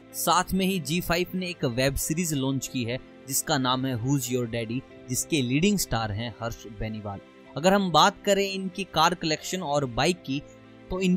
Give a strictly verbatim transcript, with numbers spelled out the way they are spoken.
साथ में ही जी फाइव ने एक वेब सीरीज लॉन्च की है जिसका नाम है हुज योर डैडी, जिसके लीडिंग स्टार हैं हर्ष बेनीवाल। अगर हम बात करें इनकी कार कलेक्शन और बाइक की, तो इन